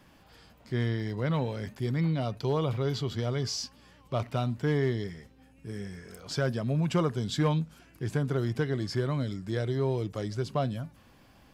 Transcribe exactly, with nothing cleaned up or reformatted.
que, bueno, eh, tienen a todas las redes sociales bastante, eh, o sea, llamó mucho la atención esta entrevista que le hicieron el diario El País de España,